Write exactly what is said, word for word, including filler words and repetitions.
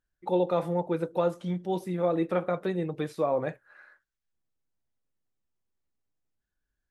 colocava uma coisa quase que impossível ali pra ficar prendendo o pessoal, né?